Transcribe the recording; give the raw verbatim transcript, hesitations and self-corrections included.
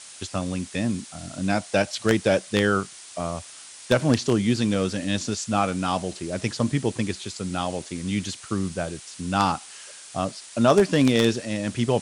just on LinkedIn, uh, and that that's great that they're uh, definitely still using those, and it's just not a novelty. I think some people think it's just a novelty, and you just proved that it's not. Uh, another thing is, and people